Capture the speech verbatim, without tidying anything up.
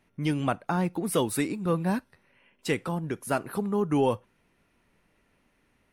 nhưng mặt ai cũng rầu rĩ ngơ ngác. Trẻ con được dặn không nô đùa,